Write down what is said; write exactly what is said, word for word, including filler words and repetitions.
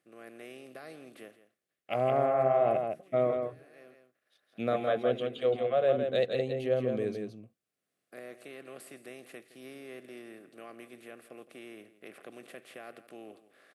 Não é nem da Índia. Ah, não. Não, mas onde eu moro é, é, é indiano mesmo. É que no ocidente aqui, ele, meu amigo indiano falou que ele fica muito chateado por